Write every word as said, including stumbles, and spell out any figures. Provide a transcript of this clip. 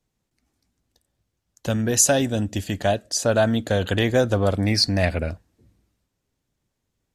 També s'ha identificat ceràmica grega de vernís negre.